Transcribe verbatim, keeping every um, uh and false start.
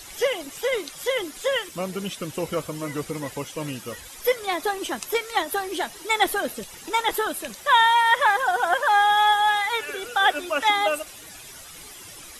Sil, sil, sil, sil. Mən demişdim, çox yaxından götürmə, xoşlamayacaq. Silməyən soymuşam, silməyən soymuşam. Nənə soysun, nənə soysun. Ha ha ha ha. Everybody dance.